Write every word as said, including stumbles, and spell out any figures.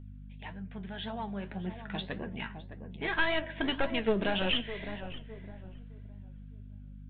Ja bym podważała moje pomysły każdego dnia. Nie? A jak sobie pewnie wyobrażasz,